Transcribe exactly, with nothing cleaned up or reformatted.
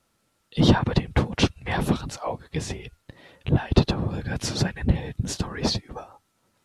Ich habe dem Tod schon mehrfach ins Auge gesehen, leitete Holger zu seinen Heldenstorys über.